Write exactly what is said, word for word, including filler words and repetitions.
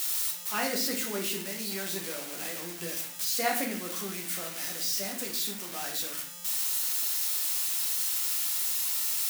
I had a situation many years ago when I owned a staffing and recruiting firm. I had a staffing supervisor